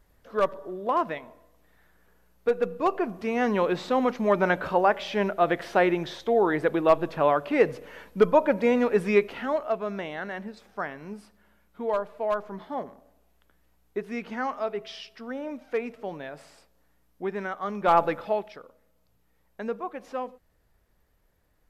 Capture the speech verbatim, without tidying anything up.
grew up loving. But the book of Daniel is so much more than a collection of exciting stories that we love to tell our kids. The book of Daniel is the account of a man and his friends who are far from home. It's the account of extreme faithfulness within an ungodly culture. And the book itself